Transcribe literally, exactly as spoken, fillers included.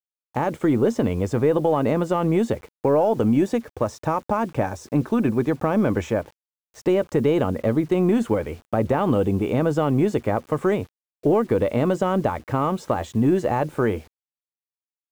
Ad-free listening is available on Amazon Music for all the music plus top podcasts included with your Prime membership. Stay up to date on everything newsworthy by downloading the Amazon Music app for free or go to amazon dot com slash news ad free.